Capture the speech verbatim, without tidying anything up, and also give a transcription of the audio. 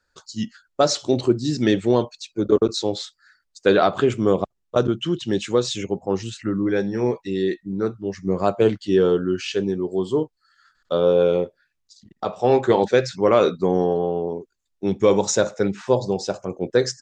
qui pas se contredisent, mais vont un petit peu dans l'autre sens. C'est-à-dire, après, je me rappelle pas de toutes, mais tu vois, si je reprends juste le loup et l'agneau et une autre dont je me rappelle qui est euh, le chêne et le roseau, euh, qui apprend qu'en fait, voilà, dans... on peut avoir certaines forces dans certains contextes